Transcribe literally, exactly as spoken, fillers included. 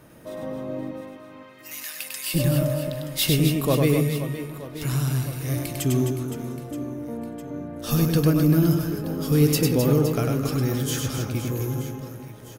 সেই কবে প্রায় এক যুগ হয়তোবা নিনা হয়েছে বড় কারাঘরের সোহাগী বউ।